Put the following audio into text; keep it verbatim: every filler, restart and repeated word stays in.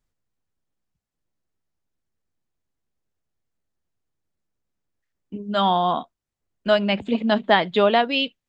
No, no, en Netflix no está. Yo la vi,